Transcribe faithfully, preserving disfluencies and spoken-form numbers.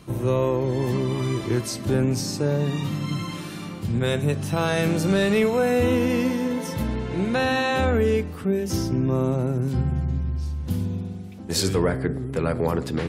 Though it's been said many times, many ways, Merry Christmas. This is the record that I've wanted to make.